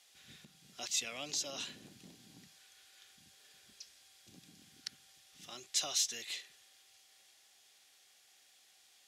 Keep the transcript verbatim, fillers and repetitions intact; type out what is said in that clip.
That's your answer. Fantastic.